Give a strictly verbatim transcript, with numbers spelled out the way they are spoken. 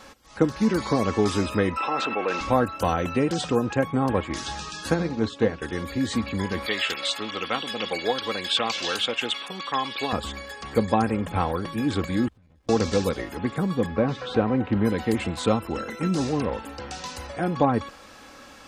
Computer Chronicles is made possible in part by Datastorm Technologies, setting the standard in P C communications through the development of award-winning software such as Procom Plus, combining power, ease of use, and affordability to become the best-selling communication software in the world. And by